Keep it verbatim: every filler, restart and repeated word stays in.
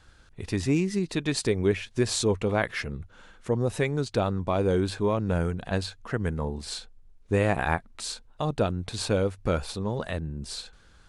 It is easy to distinguish this sort of action from the things done by those who are known as criminals. Their acts are done to serve personal ends.